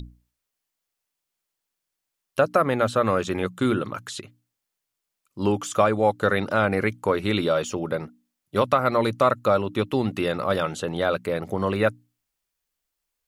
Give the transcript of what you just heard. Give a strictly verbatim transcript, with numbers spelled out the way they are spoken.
Tätä minä sanoisin jo kylmäksi. Luke Skywalkerin ääni rikkoi hiljaisuuden, jota hän oli tarkkaillut jo tuntien ajan sen jälkeen, kun oli jät...